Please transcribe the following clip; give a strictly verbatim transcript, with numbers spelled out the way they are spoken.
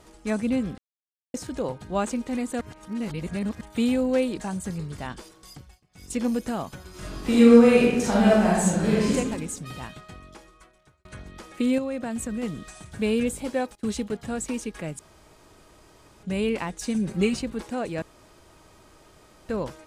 여기는 수도 워싱턴에서 내리는 브이오에이 방송입니다. 지금부터 브이오에이 전화 방송을 시작하겠습니다. 브이오에이 방송은 매일 새벽 두 시부터 세 시까지, 매일 아침 네 시부터 여 또